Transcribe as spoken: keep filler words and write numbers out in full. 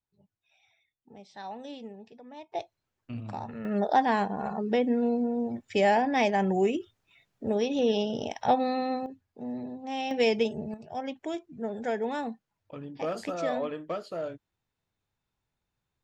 mười sáu nghìn ki lô mét đấy. Ừ. Còn nữa là bên phía này là núi. Núi thì ông ừ, nghe về đỉnh Olympus đúng rồi đúng không? Hay Olympus, cái uh, trường Olympus uh,